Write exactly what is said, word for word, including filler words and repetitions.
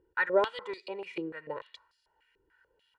I'd rather do anything than that.